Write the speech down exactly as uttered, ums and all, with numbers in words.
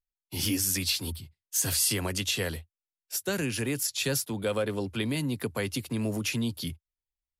Язычники, совсем одичали. Старый жрец часто уговаривал племянника пойти к нему в ученики.